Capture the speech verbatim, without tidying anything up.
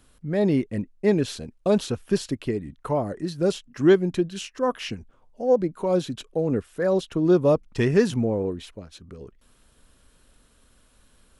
Many an innocent, unsophisticated car is thus driven to destruction, all because its owner fails to live up to his moral responsibility.